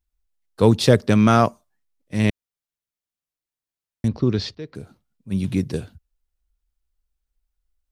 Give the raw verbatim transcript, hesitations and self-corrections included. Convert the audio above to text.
Go check them out and include a sticker when you get the